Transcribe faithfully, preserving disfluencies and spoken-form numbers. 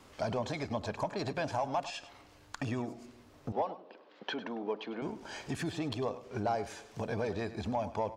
I don't think it's not that complicated. It depends how much you want to do what you do. If you think your life, whatever it is, is more important